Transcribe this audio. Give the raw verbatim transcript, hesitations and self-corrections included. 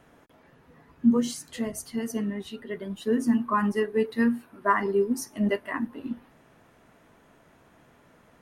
Bush stressed his energy credentials and conservative values in the campaign.